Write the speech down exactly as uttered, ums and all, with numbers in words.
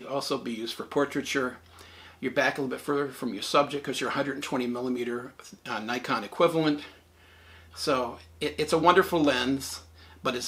It'll also be used for portraiture. You're back a little bit further from your subject because you're one hundred twenty millimeter uh, Nikon equivalent. So it, it's a wonderful lens, but it's